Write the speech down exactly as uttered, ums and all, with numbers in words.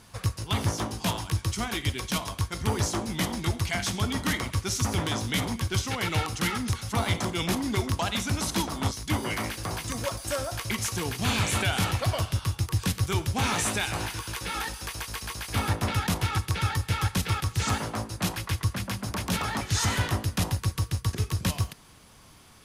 Life's so hard, trying to get a job. Employees so mean, no cash, money green. The system is mean, destroying all dreams. Flying to the moon, nobody's in the schools. Do it. Do what, sir? It's the wild style. Come on. The wild style.